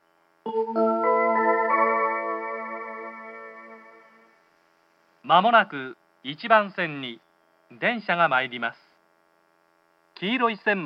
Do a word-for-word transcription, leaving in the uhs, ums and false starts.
まもなくいちばん線に電車が参ります。黄色い線